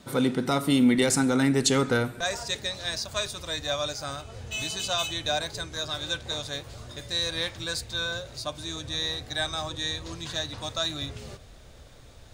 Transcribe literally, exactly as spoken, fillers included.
Ali पिताफ़ी media सां ॻाल्हाईंदे चयो त राइस चेकिंग ऐं सफ़ाई सुथराई जे हवाले सां डीसी साहब जी डायरेक्शन ते असां विज़िट कयोसीं। हिते रेट लिस्ट सब्ज़ी हुजे किराना हुजे उन शइ जी कोताही हुई।